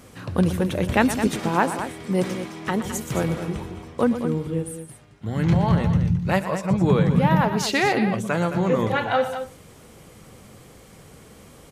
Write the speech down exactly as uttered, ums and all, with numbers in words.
Und ich wünsche euch ganz viel Spaß mit Antjes Freundbuch und Loris. Moin, moin. Live aus Hamburg. Ja, wie schön. Aus deiner Wohnung.